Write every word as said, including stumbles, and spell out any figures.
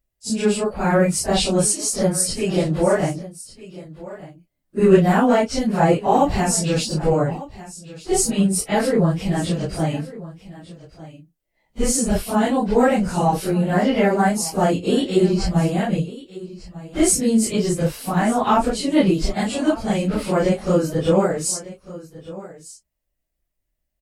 Passengers requiring special assistance to begin boarding. We would now like to invite all passengers to board. This means everyone can enter the plane. This is the final boarding call for United Airlines Flight eight eighty to Miami. This means it is the final opportunity to enter the plane before they close the doors.